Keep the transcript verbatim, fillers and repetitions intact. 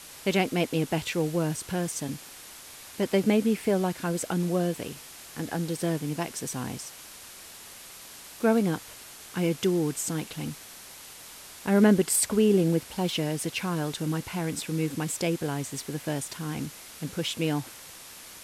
They don't make me a better or worse person, but they've made me feel like I was unworthy and undeserving of exercise. Growing up, I adored cycling. I remembered squealing with pleasure as a child when my parents removed my stabilisers for the first time and pushed me off.